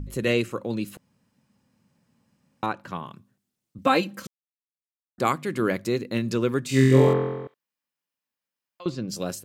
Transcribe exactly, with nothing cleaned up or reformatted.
today for only four dot com. Bite, doctor directed and delivered to your door. Thousands less than